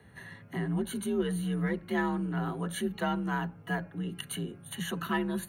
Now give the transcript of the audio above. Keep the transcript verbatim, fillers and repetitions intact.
And what you do is you write down uh, what you've done that, that week to, to show kindness